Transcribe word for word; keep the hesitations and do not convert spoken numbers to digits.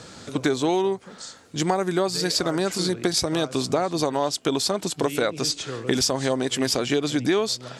o tesouro de maravilhosos ensinamentos e pensamentos dados a nós pelos santos profetas. Eles são realmente mensageiros de Deus